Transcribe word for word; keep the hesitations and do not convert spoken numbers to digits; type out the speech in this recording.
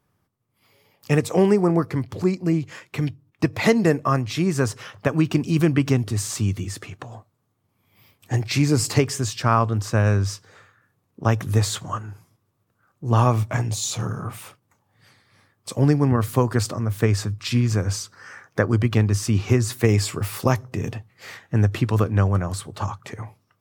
And it's only when we're completely com- dependent on Jesus that we can even begin to see these people. And Jesus takes this child and says, like this one, love and serve. It's only when we're focused on the face of Jesus that we begin to see his face reflected in the people that no one else will talk to.